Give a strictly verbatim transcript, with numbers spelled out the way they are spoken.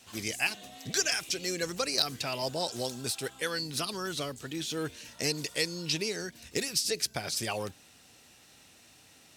Media app. Good afternoon, everybody. I'm Todd Albaugh, along with Mister Aaron Zommers, our producer and engineer. It is six past the hour.